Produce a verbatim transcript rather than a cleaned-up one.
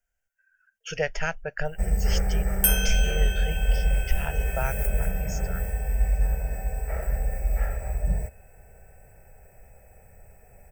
Zu der Tat bekannten sich die Tehriki-Taliban in Pakistan.